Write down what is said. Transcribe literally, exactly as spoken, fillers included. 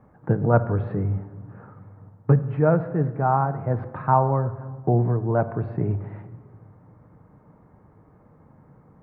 than leprosy. But just as God has power over leprosy,